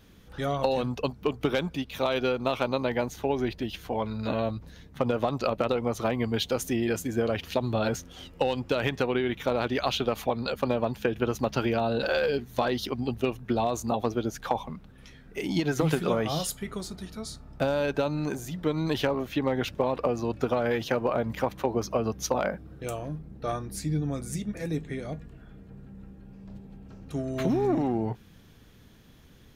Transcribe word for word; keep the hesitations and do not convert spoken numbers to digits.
Ja, okay. und, und, und brennt die Kreide nacheinander ganz vorsichtig von, ähm, von der Wand ab. Er hat da irgendwas reingemischt, dass die, dass die sehr leicht flammbar ist. Und dahinter, wo die gerade halt die Asche davon äh, von der Wand fällt, wird das Material äh, weich und, und wirft Blasen auf, als würde es kochen. Ihr solltet euch... Wie viel A S P kostet dich das? Äh, dann sieben. Ich habe viermal gespart, also drei. Ich habe einen Kraftfokus, also zwei. Ja, dann zieh dir nochmal sieben L E P ab. Du... Puh.